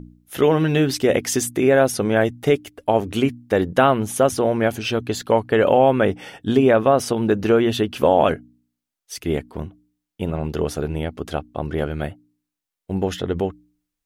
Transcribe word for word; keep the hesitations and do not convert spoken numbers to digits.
Från och med nu ska jag existera som jag är täckt av glitter, dansa som jag försöker skaka det av mig, leva som det dröjer sig kvar, skrek hon innan hon dråsade ner på trappan bredvid mig. Hon borstade bort